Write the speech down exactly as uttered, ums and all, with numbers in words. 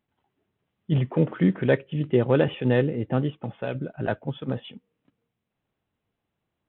Il conclut que l'activité relationnelle est indispensable à la consommation.